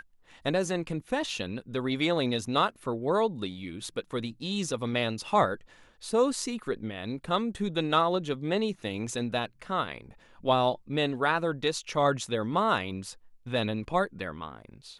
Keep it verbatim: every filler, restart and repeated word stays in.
And as in confession, the revealing is not for worldly use, but for the ease of a man's heart, so secret men come to the knowledge of many things in that kind, while men rather discharge their minds than impart their minds.